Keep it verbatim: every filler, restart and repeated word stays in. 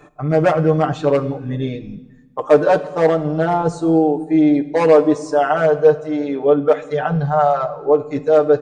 أما بعد معشر المؤمنين، فقد أكثر الناس في طلب السعادة والبحث عنها والكتابة